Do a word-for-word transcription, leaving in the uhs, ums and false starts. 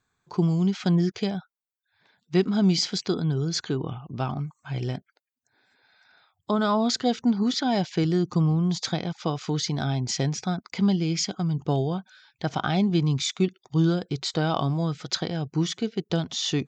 Kommune for nidkær. Hvem har misforstået noget, skriver Vagn Mejland. Under overskriften Husejer fældede kommunens træer for at få sin egen sandstrand, kan man læse om en borger, der for egen vindings skyld rydder et større område for træer og buske ved Dons Sø.